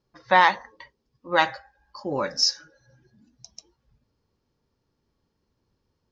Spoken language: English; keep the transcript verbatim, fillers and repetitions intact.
Fact Records.